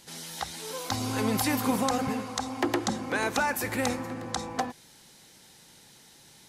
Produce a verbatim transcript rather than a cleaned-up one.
Ai mințit cu vorbe, mi-ai aflat secret.